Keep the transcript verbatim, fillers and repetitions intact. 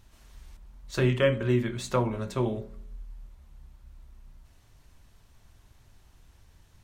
So you don't believe it was stolen at all?